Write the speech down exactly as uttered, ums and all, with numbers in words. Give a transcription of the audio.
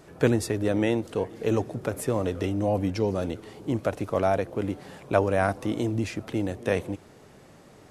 per l'insediamento e l'occupazione dei nuovi giovani, in particolare quelli laureati in discipline tecniche.